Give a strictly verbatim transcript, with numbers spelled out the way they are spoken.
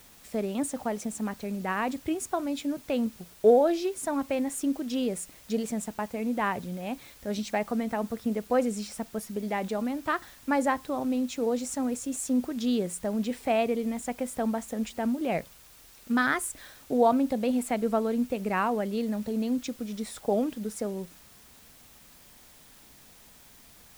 diferença com a licença maternidade, principalmente no tempo. Hoje são apenas cinco dias de licença paternidade, né? Então, a gente vai comentar um pouquinho depois, existe essa possibilidade de aumentar, mas atualmente hoje são esses cinco dias, então difere ali nessa questão bastante da mulher. Mas o homem também recebe o valor integral ali, ele não tem nenhum tipo de desconto do seu